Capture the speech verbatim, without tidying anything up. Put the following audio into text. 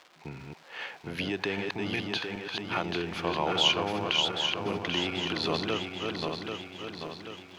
Wir denken mit, handeln vorausschauend und legen besondere